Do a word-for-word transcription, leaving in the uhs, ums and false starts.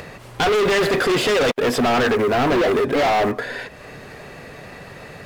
I mean, there's the cliche, like, it's an honor to be nominated. Yeah. Um,